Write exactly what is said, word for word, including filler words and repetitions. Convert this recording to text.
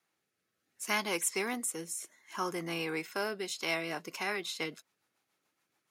Santa Experiences, held in a refurbished area of the carriage shed.